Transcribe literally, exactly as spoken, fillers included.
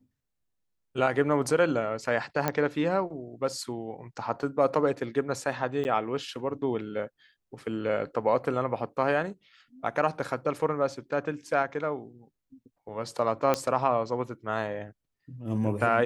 لا، جبنة موتزاريلا سيحتها كده فيها وبس، وقمت حطيت بقى طبقة الجبنة السايحة دي على الوش برضو وال... وفي الطبقات اللي أنا بحطها يعني. بعد كده رحت خدتها الفرن بقى، سبتها تلت ساعة كده و... وبس طلعتها الصراحة ظبطت معايا يعني. اما أنت بحب